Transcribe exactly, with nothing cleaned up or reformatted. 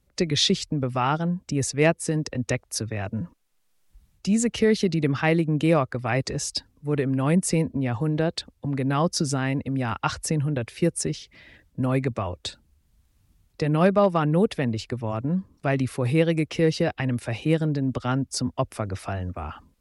Geschichten bewahren, die es wert sind, entdeckt zu werden. Diese Kirche, die dem heiligen Georg geweiht ist, wurde im neunzehnten Jahrhundert, um genau zu sein im Jahr achtzehnhundertvierzig, neu gebaut. Der Neubau war notwendig geworden, weil die vorherige Kirche einem verheerenden Brand zum Opfer gefallen war.